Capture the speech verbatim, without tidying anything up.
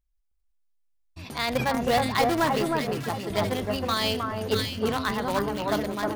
And if I'm dressed, I do my basic makeup. So definitely my, it, you know, I have all the makeup in my